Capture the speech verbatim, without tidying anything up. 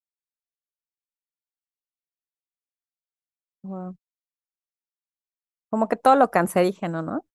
Wow. Como que todo lo cancerígeno, ¿no?